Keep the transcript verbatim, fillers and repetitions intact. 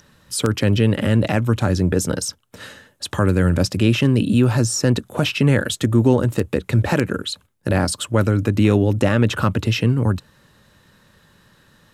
search engine and advertising business. As part of their investigation, the E U has sent questionnaires to Google and Fitbit competitors. It asks whether the deal will damage competition or